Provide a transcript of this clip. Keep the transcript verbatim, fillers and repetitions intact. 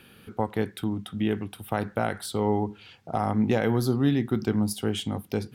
pocket to, to be able to fight back. So um, yeah, it was a really good demonstration of this,